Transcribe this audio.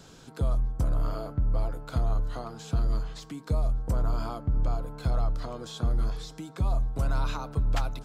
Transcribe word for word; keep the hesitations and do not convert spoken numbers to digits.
Speak up when I hop by the car, I promise I'm gonna speak up when I hop by the car, I promise I'm gonna speak up when I hop about the